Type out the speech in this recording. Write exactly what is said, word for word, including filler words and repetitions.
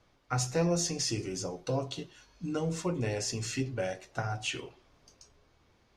As telas sensíveis ao toque não fornecem feedback tátil.